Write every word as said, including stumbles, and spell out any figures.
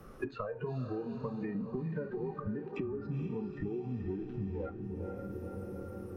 Die Zeitungen wurden von den Unterdruck mitgerissen und flogen wild umher.